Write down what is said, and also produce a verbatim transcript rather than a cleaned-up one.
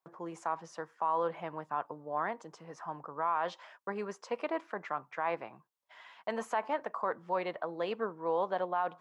A police officer followed him without a warrant into his home garage, where he was ticketed for drunk driving. In the second, the court voided a labor rule that allowed